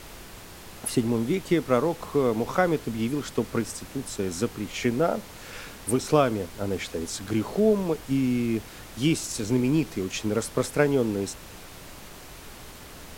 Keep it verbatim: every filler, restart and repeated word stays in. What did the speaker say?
В седьмом веке пророк Мухаммед объявил, что проституция запрещена. В исламе она считается грехом, и есть знаменитые, очень распространенные